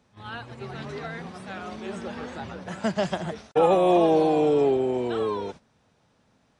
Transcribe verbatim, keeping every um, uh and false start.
With his own tour, so this is the first time I've Oh.